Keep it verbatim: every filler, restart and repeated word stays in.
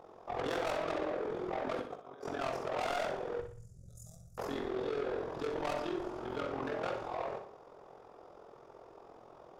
बढ़िया काम पुलिस ने आज करवाया है। Shri Vijay Kumar ji, division coordinator,